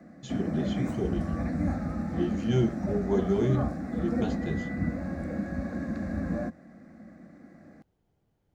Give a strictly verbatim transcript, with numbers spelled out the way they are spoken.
sur des sucreries, les vieux convoyeurs et les pastèques.